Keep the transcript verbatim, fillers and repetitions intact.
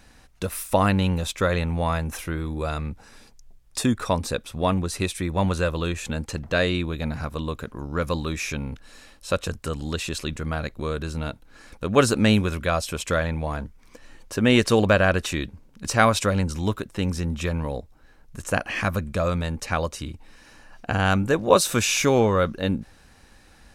defining Australian wine through um, two concepts. One was history, one was evolution, and today we're going to have a look at revolution. Such a deliciously dramatic word, isn't it? But what does it mean with regards to Australian wine? To me, it's all about attitude. It's how Australians look at things in general. It's that have-a-go mentality. Um, there was for sure, a, and